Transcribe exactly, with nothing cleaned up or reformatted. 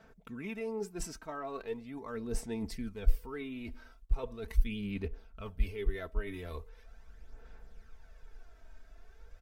Greetings, this is Carl, and you are listening to the free public feed of Behavior Gap Radio.